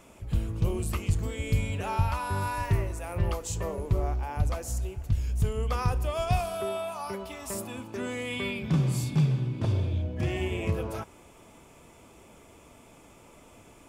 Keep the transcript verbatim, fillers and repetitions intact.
Close these green eyes and watch over as I sleep through my darkest of dreams. Be the